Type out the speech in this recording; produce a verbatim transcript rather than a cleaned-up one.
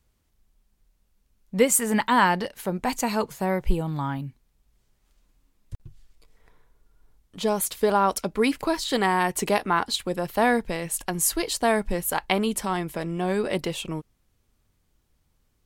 This is an ad from BetterHelp Therapy Online. Just fill out a brief questionnaire to get matched with a therapist and switch therapists at any time for no additional